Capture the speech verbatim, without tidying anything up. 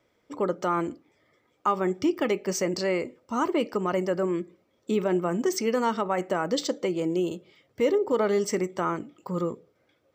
கொடுத்தான். அவன் டீ கடைக்கு சென்று பார்வைக்கு மறைந்ததும் இவன் வந்து சீடனாக வாய்த்த அதிர்ஷ்டத்தை எண்ணி பெருங்குரலில் சிரித்தான் குரு.